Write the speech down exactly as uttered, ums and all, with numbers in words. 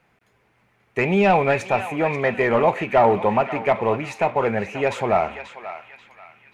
Tenía una estación meteorológica automática provista por energía solar.